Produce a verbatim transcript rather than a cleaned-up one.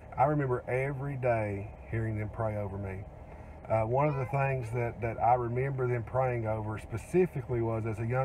I remember every day hearing them pray over me. Uh, one of the things that, that I remember them praying over specifically was, as a young